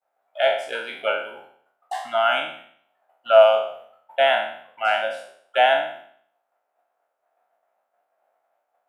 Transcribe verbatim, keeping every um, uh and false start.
x is equal to nine log ten minus ten